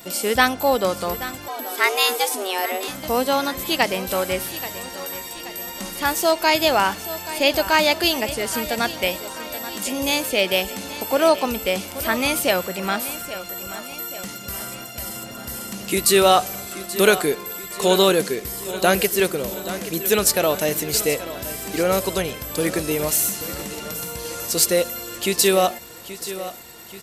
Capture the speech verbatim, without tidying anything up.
集団行動と三年女子による向上の月が伝統です。三層会では生徒会役員が中心となっていち、にねん生で心を込めてさんねん生を送ります。宮中は努力、行動力、団結力のみっつの力を大切にしていろんなことに取り組んでいます。そして宮中は